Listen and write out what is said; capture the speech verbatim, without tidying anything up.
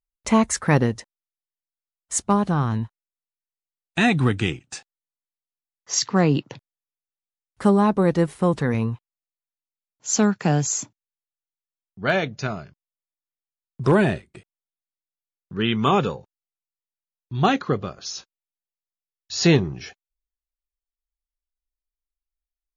Tax credit. Spot on. Aggregate. Scrape. Collaborative filtering. Circus. Ragtime. Brag. Remodel. Microbus. Singe.